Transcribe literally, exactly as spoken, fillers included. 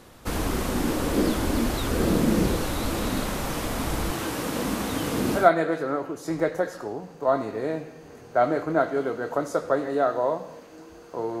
အဲ့ဒါနဲ့ပဲကျွန်တော်တို့ single text ကိုတွားနေတယ်ဒါပေမဲ့ခုနပြောလို့ပဲ concept ပိုင်းအရာကောဟို